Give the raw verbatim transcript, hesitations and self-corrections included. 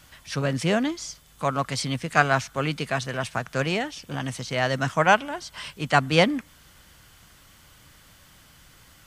subvenciones, con lo que significan las políticas de las factorías, la necesidad de mejorarlas y también